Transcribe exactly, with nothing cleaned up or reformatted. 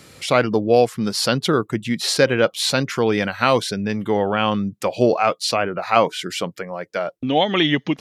side of the wall from the sensor, or could you set it up centrally in a house and then go around the whole outside of the house or something like that? Normally you put